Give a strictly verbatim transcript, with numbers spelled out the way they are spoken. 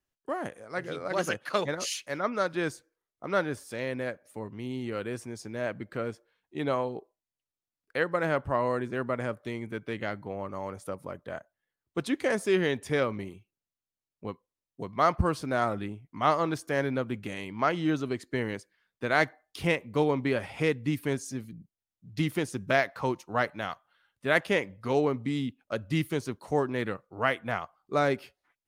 Right. Like, he like was I said, a coach. And, I, and I'm not just I'm not just saying that for me or this and this and that, because, you know, everybody have priorities. Everybody have things that they got going on and stuff like that. But you can't sit here and tell me with, with my personality, my understanding of the game, my years of experience, that I can't go and be a head defensive defensive back coach right now. That I can't go and be a defensive coordinator right now. Like,